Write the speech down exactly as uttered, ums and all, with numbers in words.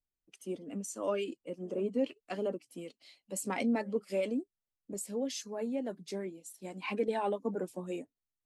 كتير الام اس اي الريدر اغلى بكتير، بس مع ان ماك بوك غالي، بس هو شويه luxurious، يعني حاجه ليها علاقه بالرفاهيه.